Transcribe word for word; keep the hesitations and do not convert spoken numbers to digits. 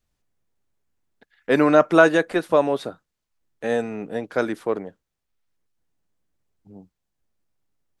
En una playa que es famosa en, en California. Mm.